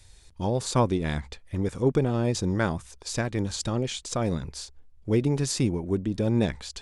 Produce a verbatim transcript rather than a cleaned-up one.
All saw the act, and with open eyes and mouth sat in astonished silence, waiting to see what would be done next.